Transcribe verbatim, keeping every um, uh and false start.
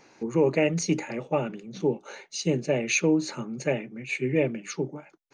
有若干祭台画名作现在收藏在学院美术馆。